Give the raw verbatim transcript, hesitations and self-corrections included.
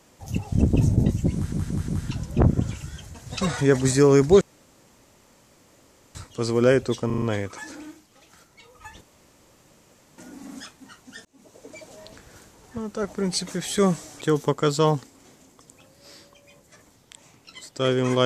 Я бы сделал и больше. Позволяет только на этот. Ну так, в принципе, все. Тебе показал. Ставим лайк.